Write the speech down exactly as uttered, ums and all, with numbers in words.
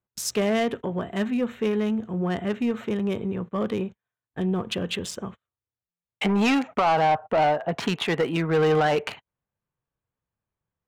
scared or whatever you're feeling and wherever you're feeling it in your body, and not judge yourself. And you've brought up uh, a teacher that you really like.